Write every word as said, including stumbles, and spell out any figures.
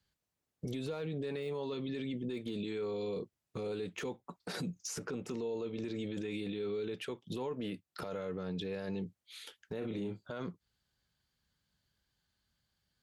Güzel bir deneyim olabilir gibi de geliyor. Böyle çok sıkıntılı olabilir gibi de geliyor. Böyle çok zor bir karar bence. Yani ne bileyim, hem